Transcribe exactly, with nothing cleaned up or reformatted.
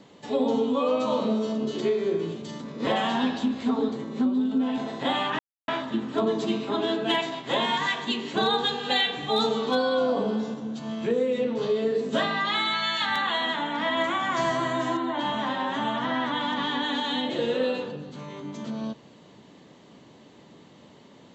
Oh, yeah. I keep coming, coming back. I keep coming, keep coming back. I keep coming back for more. Been with fire.